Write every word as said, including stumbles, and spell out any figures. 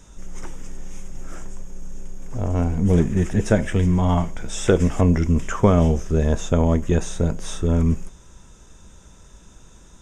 Uh, well, it, it, it's actually marked seven hundred twelve there, so I guess that's um,